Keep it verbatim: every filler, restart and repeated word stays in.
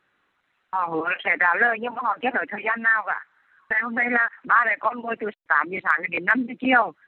Họ hứa sẽ trả lời nhưng mà họ chưa nói thời gian nào cả. Hôm nay là ba mẹ con ngồi từ tám giờ sáng đến năm giờ chiều.